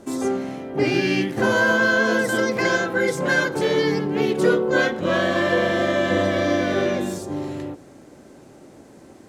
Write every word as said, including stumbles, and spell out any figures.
Because on Calvary's mountain he took my place.